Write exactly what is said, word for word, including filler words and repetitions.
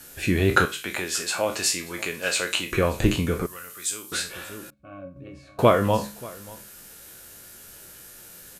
a few hiccups because it's hard to see Wigan, uh, sorry, Q P R picking up a run of results. Um, it's quite remarkable.